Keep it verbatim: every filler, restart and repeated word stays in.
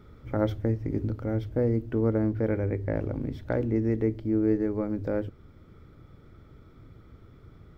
Crush খাইছি, কিন্তু crush খাই একটু পরে আমি প্যারাডারে খাইলাম। খাইলে যে এটা কী হয়ে যাবো আমি তো